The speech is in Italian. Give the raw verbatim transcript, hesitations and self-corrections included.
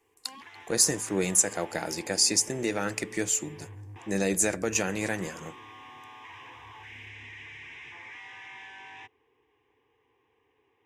Questa influenza caucasica si estendeva anche più a sud, nell'Azerbaigian iraniano.